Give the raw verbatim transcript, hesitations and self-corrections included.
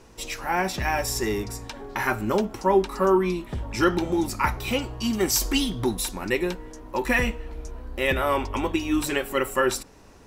Trash ass SIGs. I have no pro Curry dribble moves. I can't even speed boost, my nigga. Okay? And um, I'm gonna be using it for the first